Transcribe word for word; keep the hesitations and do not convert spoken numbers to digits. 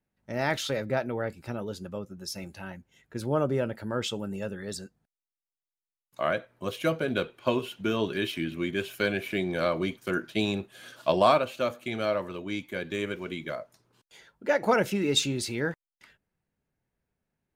And actually, I've gotten to where I can kind of listen to both at the same time because one will be on a commercial when the other isn't. All right, let's jump into post-build issues. We just finishing uh, week thirteen. A lot of stuff came out over the week. Uh, David, what do you got? We got quite a few issues here.